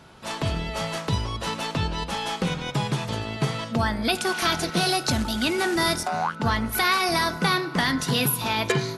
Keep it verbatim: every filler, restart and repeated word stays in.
One little caterpillar jumping in the mud. One fell off and bumped his head.